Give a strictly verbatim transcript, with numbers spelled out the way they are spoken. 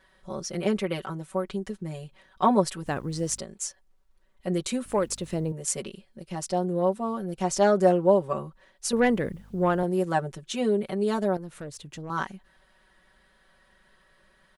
and entered it on the fourteenth of May, almost without resistance. And the two forts defending the city, the Castel Nuovo and the Castel del Uovo, surrendered, one on the eleventh of June and the other on the first of July.